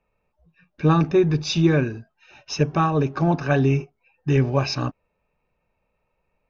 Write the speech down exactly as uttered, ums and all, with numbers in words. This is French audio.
Plantées de tilleuls séparent les contre-allées des voies centrales.